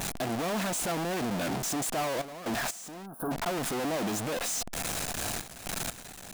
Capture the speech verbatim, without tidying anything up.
and well hast thou merited them, since thou alarm hast seen so powerful a light as this.